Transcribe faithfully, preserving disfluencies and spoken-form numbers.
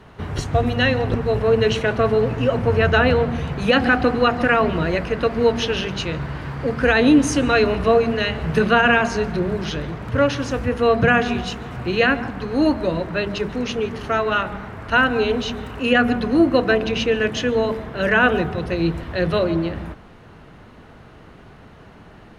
Wspominają drugą wojnę światową i opowiadają, jaka to była trauma, jakie to było przeżycie. Ukraińcy mają wojnę dwa razy dłużej. Proszę sobie wyobrazić, jak długo będzie później trwała pamięć i jak długo będzie się leczyło rany po tej wojnie.